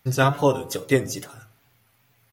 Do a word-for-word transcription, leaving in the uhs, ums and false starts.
新加坡的酒店集团。